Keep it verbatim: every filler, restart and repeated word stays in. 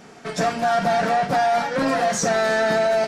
Trong ba rô ba